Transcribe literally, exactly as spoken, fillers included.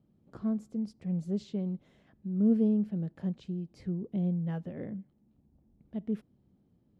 constant transition, moving from a country to another. But before